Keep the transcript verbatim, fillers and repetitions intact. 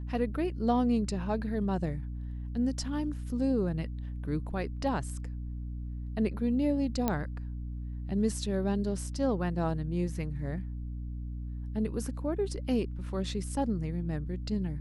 had a great longing to hug her mother, and the time flew, and it grew quite dusk, and it grew nearly dark, and Mister Arundel still went on amusing her, and it was a quarter to eight before she suddenly remembered dinner.